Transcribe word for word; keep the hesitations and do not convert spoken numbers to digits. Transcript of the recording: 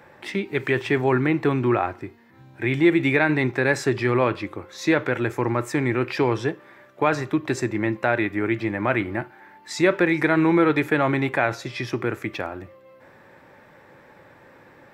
e piacevolmente ondulati, rilievi di grande interesse geologico sia per le formazioni rocciose, quasi tutte sedimentarie di origine marina, sia per il gran numero di fenomeni carsici superficiali.